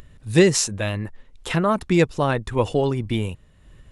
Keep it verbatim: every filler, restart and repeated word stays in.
This, then, cannot be applied to a holy being.